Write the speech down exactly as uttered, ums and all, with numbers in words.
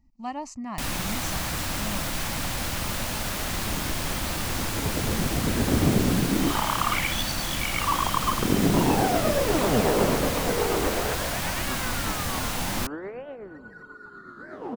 Let us not be misunderstood.